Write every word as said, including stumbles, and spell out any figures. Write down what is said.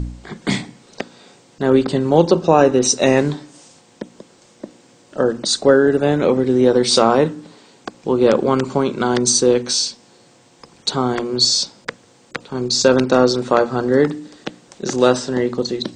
Now we can multiply this n, or square root of n, over to the other side. We'll get one point nine six times times seven thousand five hundred is less than or equal to